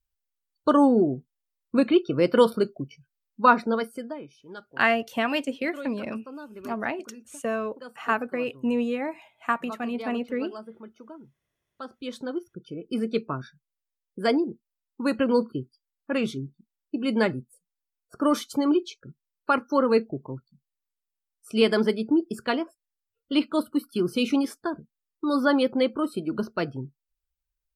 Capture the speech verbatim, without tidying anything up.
«Пру!» – выкрикивает рослый кучер, важно восседающий на коне. I can't wait to hear from you. All right, so have a great new year. Happy twenty twenty-three. Поспешно выскочили из экипажа. За ними выпрыгнул третий, рыженький и бледнолицый, с крошечным личиком фарфоровой куколки. Следом за детьми из коляски легко спустился еще не старый, но заметной проседью господин.